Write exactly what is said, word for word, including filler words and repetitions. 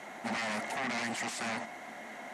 about a quarter inch or so.